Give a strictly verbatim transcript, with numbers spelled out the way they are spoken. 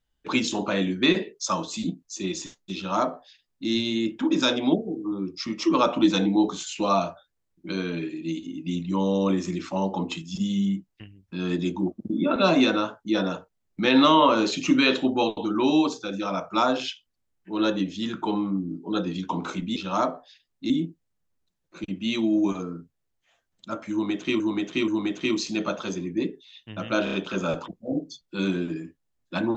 prix ne sont pas élevés, ça aussi, c'est c'est gérable. Et tous les animaux, euh, tu, tu verras tous les animaux, que ce soit euh, les, les lions, les éléphants, comme tu dis, Mhm. euh, les gorilles, il y en a, il y en a, il y en a. Maintenant, euh, si tu veux être au bord de l'eau, c'est-à-dire à la plage, on a des villes comme, on a des villes comme Kribi, gérable, et Kribi où euh, la pluviométrie, pluviométrie, pluviométrie aussi n'est pas très élevée. La Mhm. plage est très attrayante. Euh, la